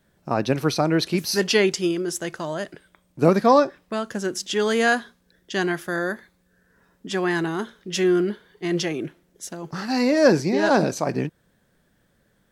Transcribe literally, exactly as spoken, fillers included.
Uh, Jennifer Saunders keeps... The J-team, as they call it. Is that what they call it? Well, because it's Julia, Jennifer, Joanna, June, and Jane. So oh, that is, yes, yep. I did.